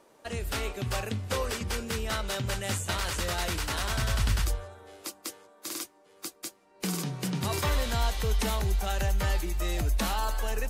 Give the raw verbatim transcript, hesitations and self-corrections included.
अरे फेक पर थोड़ी दुनिया में मने सांस आई ना, बनना तो चाहूं थारे मैं भी देवता, पर